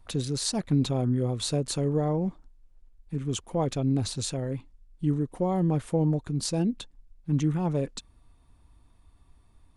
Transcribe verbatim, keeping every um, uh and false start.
'Tis the second time you have said so, Raoul. It was quite unnecessary. You require my formal consent, and you have it.